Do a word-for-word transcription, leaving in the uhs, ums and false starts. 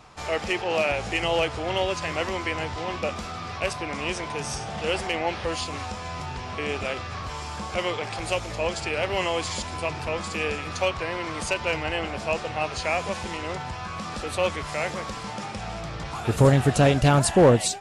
Are people uh, being all out going all the time, everyone being out going, but it's been amazing because there hasn't been one person who like, everyone, like comes up and talks to you. Everyone always just comes up and talks to you. You can talk to anyone, you can sit down with anyone in the pub and have a chat with them, you know. So it's all good crack. Like. Reporting for Titan Town Sports,